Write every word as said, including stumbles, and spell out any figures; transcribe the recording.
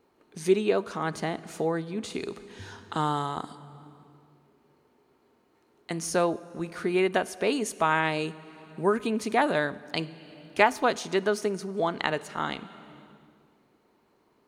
video content for YouTube. Uh, and so we created that space by working together. And guess what? She did those things one at a time.